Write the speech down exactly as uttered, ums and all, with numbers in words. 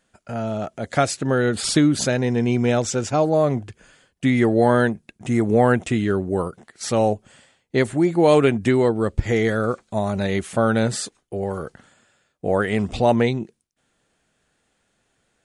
uh, a customer, Sue, sent in an email, says, how long do you warrant, do you warranty your work? So if we go out and do a repair on a furnace or or in plumbing,